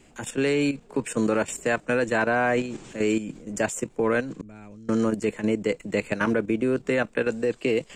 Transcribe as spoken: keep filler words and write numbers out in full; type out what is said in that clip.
আসলেই খুব সুন্দর আসছে। আপনারা যারা এই জার্সি পরেন বা অন্যান্য যেখানে দেখেন, আমরা ভিডিওতে আপনাদেরকে